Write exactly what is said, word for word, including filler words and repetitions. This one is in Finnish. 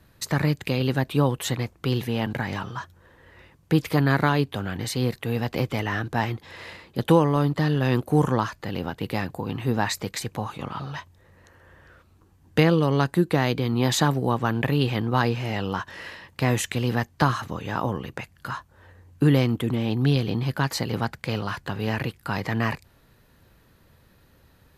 Sitä retkeilivät joutsenet pilvien rajalla. Pitkänä raitona ne siirtyivät etelään päin ja tuolloin tällöin kurlahtelivat ikään kuin hyvästiksi Pohjolalle. Pellolla kykäiden ja savuavan riihen vaiheella käyskelivät Tahvo ja Olli-Pekka. Ylentynein mielin he katselivat kellahtavia rikkaita närtteitä.